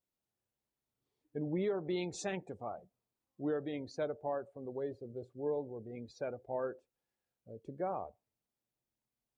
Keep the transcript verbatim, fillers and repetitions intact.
And we are being sanctified. We are being set apart from the ways of this world. We're being set apart uh, to God.